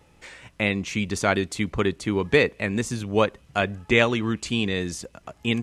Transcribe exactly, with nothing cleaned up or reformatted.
and she decided to put it to a bit. And this is what a daily routine is in